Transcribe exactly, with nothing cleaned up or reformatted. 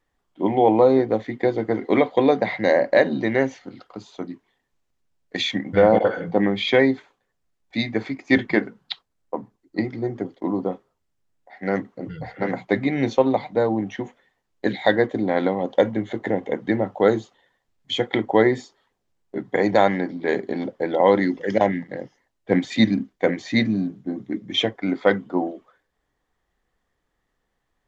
تقول له والله ده في كذا كذا، يقول لك والله ده احنا اقل ناس في القصه دي. إيش ده؟ انت مش شايف؟ في ده في كتير كده. طب ايه اللي انت بتقوله ده؟ احنا احنا محتاجين نصلح ده ونشوف ايه الحاجات اللي لو هتقدم فكره هتقدمها كويس، بشكل كويس، بعيد عن ال- ال- العاري، وبعيد عن تمثيل تمثيل ب- ب- بشكل فج و...